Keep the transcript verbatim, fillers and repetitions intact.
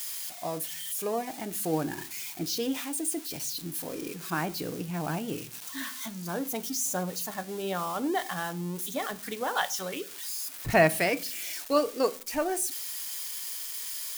of flora and fauna, and she has a suggestion for you. Hi, Julie. How are you? Hello. Thank you so much for having me on. Um, yeah, I'm pretty well, actually. Perfect. Well, look, tell us